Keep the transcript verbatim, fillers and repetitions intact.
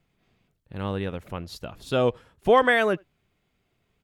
and all the other fun stuff. So for Maryland,